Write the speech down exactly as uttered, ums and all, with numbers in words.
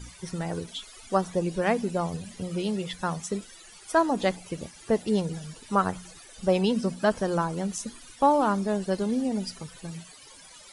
His marriage was deliberated on in the English Council. Some objected that England might, by means of that alliance, fall under the dominion of Scotland.